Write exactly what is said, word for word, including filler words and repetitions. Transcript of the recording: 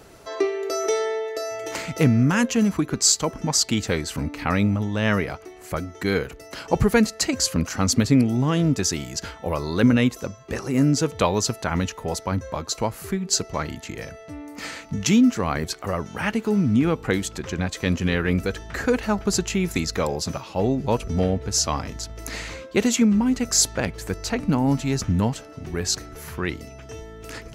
Imagine if we could stop mosquitoes from carrying malaria for good, or prevent ticks from transmitting Lyme disease, or eliminate the billions of dollars of damage caused by bugs to our food supply each year. Gene drives are a radical new approach to genetic engineering that could help us achieve these goals and a whole lot more besides. Yet as you might expect, the technology is not risk-free.